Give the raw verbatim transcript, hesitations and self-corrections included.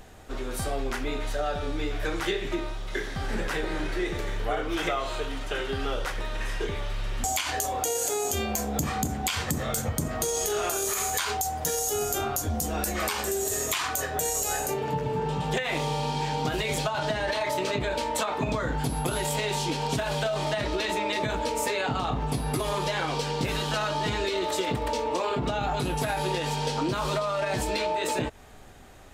Do a song with me. Shout out to me. Come get me. Right me off till you turning up. Gang, my niggas bout that action, nigga. Talking word, bullets hit you. Chopped up that glizzy, nigga. Say it up, blow him down. Hit the dog, then leave the chick. Rolling block on the trapping this. I'm not with all that sneak dissing.